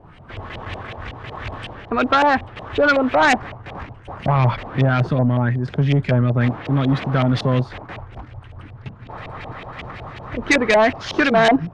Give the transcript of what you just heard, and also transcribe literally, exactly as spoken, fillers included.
I'm on fire! John, I'm on fire! Oh, yeah, so am I. It's because you came, I think. I'm not used to dinosaurs. I killed a guy. Killed a man.